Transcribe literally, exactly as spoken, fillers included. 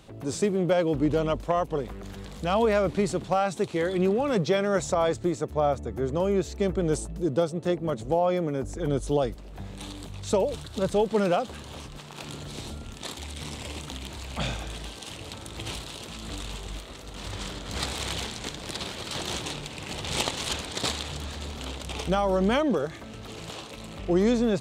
The sleeping bag will be done up properly. Now we have a piece of plastic here, and you want a generous sized piece of plastic. There's no use skimping this. It doesn't take much volume, and it's, and it's light. So let's open it up. Now remember, we're using this